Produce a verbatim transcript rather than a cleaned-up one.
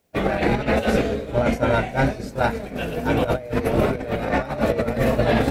Kita ini melaksanakan islah antara